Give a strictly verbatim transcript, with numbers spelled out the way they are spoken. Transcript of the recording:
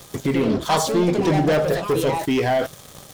كثيرين خاص فيك تقدر تحتفظ فيها